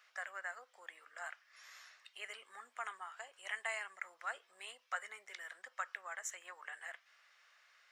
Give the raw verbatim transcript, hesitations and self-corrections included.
தருவதாக கூறியுள்ளார். இதில் முன்பணமாக இரண்டாயிரம் ரூபாய் மே பதினைந்திலிருந்து பட்டுவாடா செய்ய உள்ளனர்.